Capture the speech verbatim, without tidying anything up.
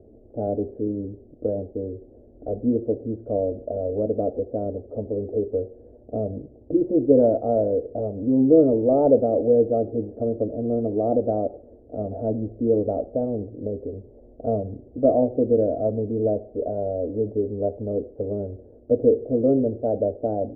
Sound of trees, branches, a beautiful piece called uh, What About the Sound of Crumpling Paper. Um, pieces that are, are um, you'll learn a lot about where John Cage is coming from and learn a lot about um, how you feel about sound making, um, but also that are, are maybe less uh, rigid and less notes to learn, but to, to learn them side by side.